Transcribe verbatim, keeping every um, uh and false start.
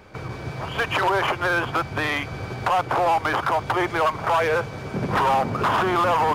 The situation is that the platform is completely on fire from sea level